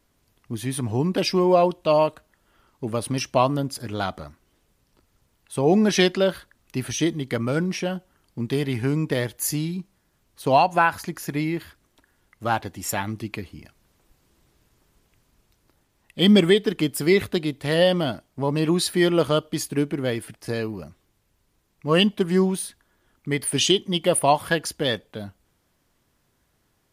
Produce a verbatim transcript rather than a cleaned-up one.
aus unserem Hundeschulalltag und was wir Spannendes erleben. So unterschiedlich die verschiedenen Menschen und ihre Hunde dort sind, so abwechslungsreich werden die Sendungen hier. Immer wieder gibt es wichtige Themen, wo wir ausführlich etwas darüber erzählen wollen. Wo Interviews mit verschiedenen Fachexperten